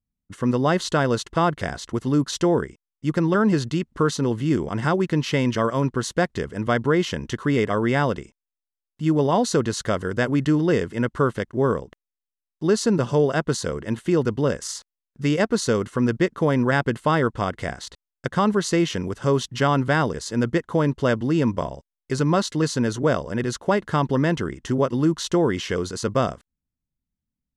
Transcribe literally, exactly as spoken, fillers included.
From the Lifestylist podcast with Luke Story, you can learn his deep personal view on how we can change our own perspective and vibration to create our reality. You will also discover that we do live in a perfect world. Listen the whole episode and feel the bliss. The episode from the Bitcoin Rapid Fire podcast, a conversation with host John Vallis and the Bitcoin pleb Liam Ball, is a must-listen as well, and it is quite complementary to what Luke's story shows us above.